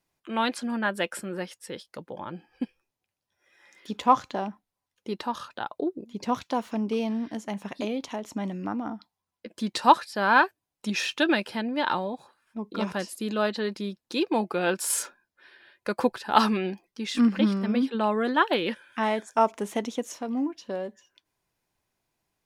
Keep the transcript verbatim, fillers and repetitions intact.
neunzehnhundertsechsundsechzig geboren. Die Tochter. Die Tochter, oh. Die Tochter von denen ist einfach älter als meine Mama. Die Tochter, die Stimme kennen wir auch. Oh Gott. Jedenfalls die Leute, die Gilmore Girls geguckt haben. Die spricht mhm. nämlich Lorelei. Als ob, das hätte ich jetzt vermutet.